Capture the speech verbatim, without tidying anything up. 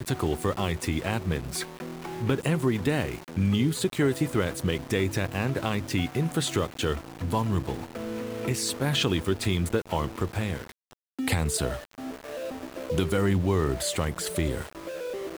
critical for I T admins. But every day, new security threats make data and I T infrastructure vulnerable, especially for teams that aren't prepared. Cancer. The very word strikes fear.